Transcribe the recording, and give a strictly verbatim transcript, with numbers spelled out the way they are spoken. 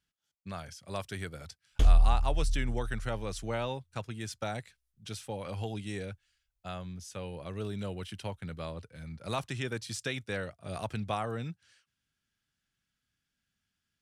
Nice. I love to hear that. Uh, I, I was doing work and travel as well a couple of years back, just for a whole year. Um, so I really know what you're talking about. And I love to hear that you stayed there uh, up in Byron.